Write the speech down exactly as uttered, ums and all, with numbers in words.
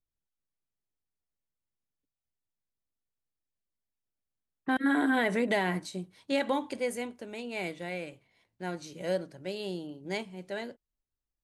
Ah, é verdade. E é bom porque dezembro também é, já é final de ano também, né? Então é.